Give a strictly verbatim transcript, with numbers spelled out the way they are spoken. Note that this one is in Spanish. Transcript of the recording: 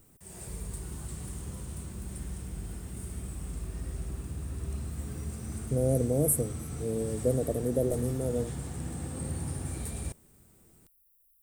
No, hermoso. Eh, bueno, para mí da lo mismo.